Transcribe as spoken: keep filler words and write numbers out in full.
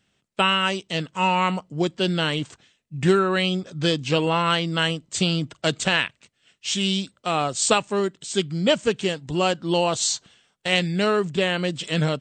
thigh and arm with the knife during the July nineteenth attack. She uh, suffered significant blood loss and nerve damage in her